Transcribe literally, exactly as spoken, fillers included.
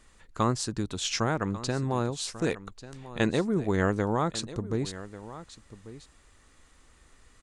constitute a stratum ten miles thick, and everywhere the rocks at the base